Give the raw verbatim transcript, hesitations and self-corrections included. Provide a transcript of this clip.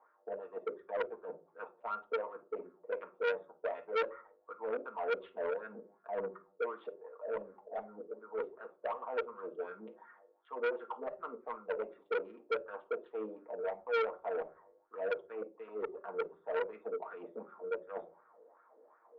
then it is expected that this transfer would be taking place in February. But we're in the March now, and um, there was, um, um, there was a film hasn't resumed, so there was a commitment from the H S E that this would see a number of uh, respite days and the facilities increasing from the just